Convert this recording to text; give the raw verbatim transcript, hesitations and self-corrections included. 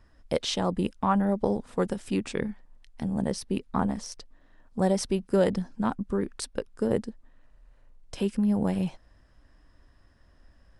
It shall be honorable for the future, and let us be honest. Let us be good, not brute, but good. Take me away.